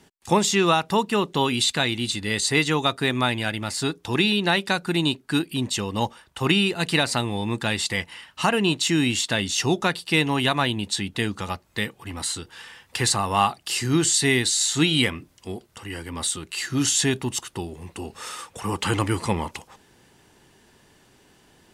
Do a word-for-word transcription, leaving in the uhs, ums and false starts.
今週は東京都医師会理事で成城学園前にあります鳥居内科クリニック院長の鳥居明さんをお迎えして、春に注意したい消化器系の病について伺っております。今朝は急性膵炎を取り上げます。急性とつくと本当これは大変な病気かなと